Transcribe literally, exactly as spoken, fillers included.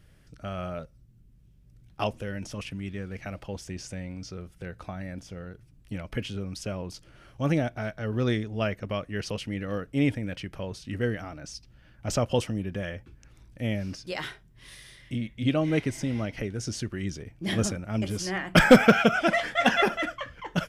uh, out there in social media. They kind of post these things of their clients or, you know, pictures of themselves. One thing I, I really like about your social media or anything that you post, you're very honest. I saw a post from you today, and yeah, you, you don't make it seem like, hey, this is super easy. No, Listen, I'm it's just. Not.